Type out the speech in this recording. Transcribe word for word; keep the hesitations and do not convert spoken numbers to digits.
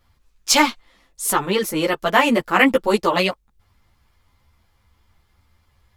ச்சே, சமையல் செய்யறப்ப தான் இந்த கரண்ட் போய் தொலையும்.